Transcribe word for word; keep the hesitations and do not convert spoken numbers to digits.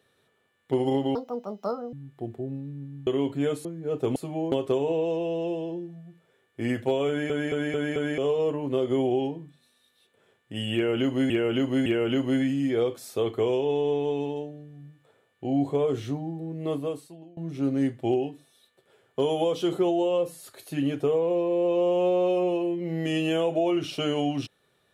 Ruky ja tam сватал, и поверу на гвоздь. Я любви, я любви, я любви, аксакал. Ухожу на заслуженный пост, ваших ласк тенета меня больше уж